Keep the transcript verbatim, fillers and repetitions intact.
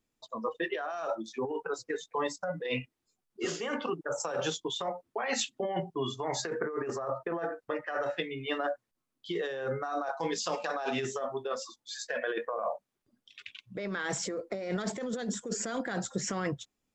a feriados e outras questões também. E dentro dessa discussão, quais pontos vão ser priorizados pela bancada feminina que, na, na comissão que analisa mudanças no sistema eleitoral? Bem, Márcio, é, nós temos uma discussão, que é uma discussão antiga,